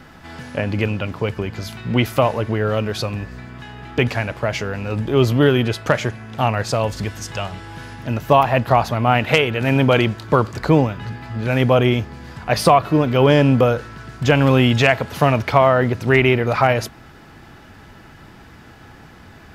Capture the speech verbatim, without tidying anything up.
and to get them done quickly, because we felt like we were under some big kind of pressure, and it was really just pressure on ourselves to get this done. And the thought had crossed my mind, hey, did anybody burp the coolant? Did anybody, I saw coolant go in, but generally you jack up the front of the car, you get the radiator to the highest